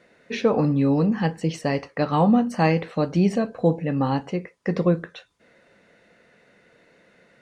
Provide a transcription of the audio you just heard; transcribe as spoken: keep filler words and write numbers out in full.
Die Europäische Union hat sich seit geraumer Zeit vor dieser Problematik gedrückt.